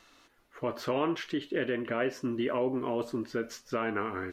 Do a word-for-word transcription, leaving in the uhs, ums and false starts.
Vor Zorn sticht er den Geißen die Augen aus und setzt seine ein.